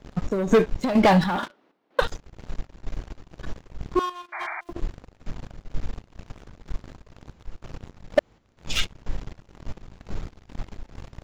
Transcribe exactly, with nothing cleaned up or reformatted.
是不是香港好？